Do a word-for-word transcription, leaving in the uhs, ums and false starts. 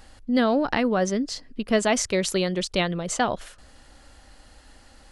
No, I wasn't, because I scarcely understand myself.